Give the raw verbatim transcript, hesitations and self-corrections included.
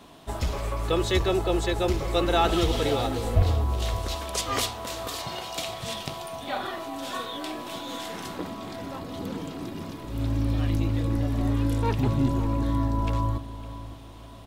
कम से कम कम से कम पंद्रह आदमी का परिवार है।